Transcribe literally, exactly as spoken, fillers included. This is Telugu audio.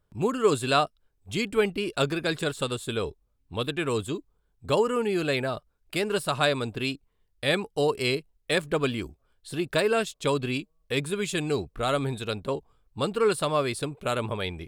మూడు రోజుల జీ ట్వంటీ అగ్రికల్చర్ సదస్సులో మొదటి రోజు గౌరవనీయులైన కేంద్ర సహాయ మంత్రి, ఎంఒఏ, ఎఫ్డబ్ల్యూ శ్రీ కైలాష్ చౌధరీ ఎగ్జిబిషన్ను ప్రారంభించడంతో మంత్రుల సమావేశం ప్రారంభమైంది.